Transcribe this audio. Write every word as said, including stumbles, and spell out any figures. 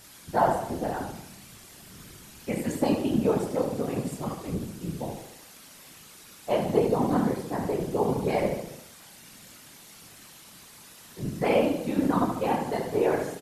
does to them is just thinking you're still doing something evil. And they don't understand, they don't get it. They do not get that they are